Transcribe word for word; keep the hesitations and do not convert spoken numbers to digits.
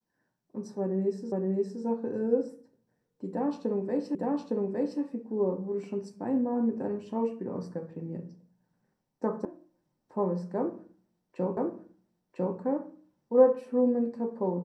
Und zwar die nächste, die nächste Sache ist, die Darstellung welcher, Darstellung welcher Figur wurde schon zweimal mit einem Schauspiel-Oscar prämiert? Doktor Forrest Gump, Joker, Joker oder Truman Capote?